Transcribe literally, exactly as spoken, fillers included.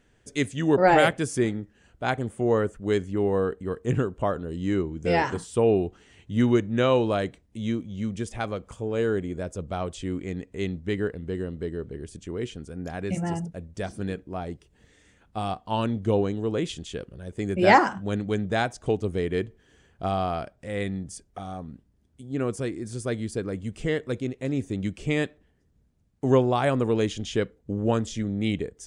If you were right. practicing back and forth with your your inner partner, you, the, yeah. the soul, you would know like you you just have a clarity that's about you in in bigger and bigger and bigger and bigger situations. And that is Amen. Just a definite like uh, ongoing relationship. And I think that, that yeah. when when that's cultivated uh, and, um, you know, it's like it's just like you said, like you can't like in anything, you can't rely on the relationship once you need it.